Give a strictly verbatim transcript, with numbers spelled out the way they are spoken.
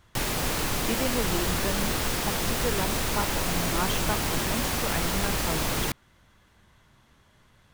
Jede Hellenistin hat diese Landkarte einen Maßstab von eins zu hunderttausend.